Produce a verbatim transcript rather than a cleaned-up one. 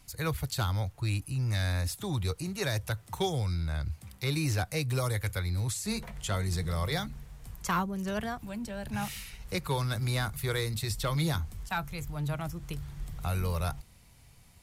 e lo facciamo qui in studio, in diretta con Elisa e Gloria Catalinussi. Ciao Elisa e Gloria. Ciao, buongiorno. Buongiorno. E con Mia Fiorencis. Ciao Mia. Ciao Chris, buongiorno a tutti. Allora,